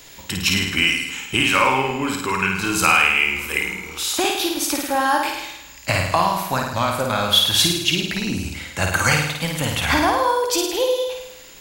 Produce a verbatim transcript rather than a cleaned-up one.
To G P, he's always good at designing things. Thank you, Mister Frog. And off went Martha Mouse to see G P, the great inventor. Hello, G P.